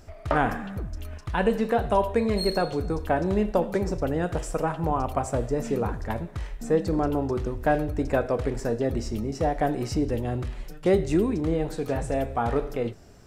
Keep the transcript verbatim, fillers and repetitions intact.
Nah, ada juga topping yang kita butuhkan. Ini topping sebenarnya terserah mau apa saja, silahkan. Saya cuma membutuhkan tiga topping saja di sini. Saya akan isi dengan keju, ini yang sudah saya parut keju.